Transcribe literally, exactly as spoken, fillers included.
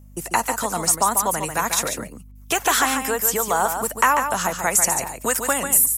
with ethical and responsible manufacturing. Get the high-end goods you'll love without the high price tag with Quince.